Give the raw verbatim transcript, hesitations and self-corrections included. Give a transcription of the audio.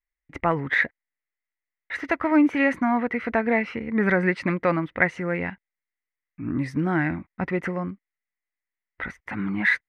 получше. «Что такого интересного в этой фотографии?» — безразличным тоном спросила я. «Не знаю», — ответил он. «Просто мне